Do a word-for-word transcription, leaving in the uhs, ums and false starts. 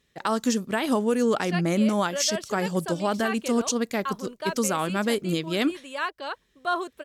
Ale akože vraj hovoril aj meno, aj všetko, aj ho dohľadali toho človeka, ako to, je to zaujímavé, neviem.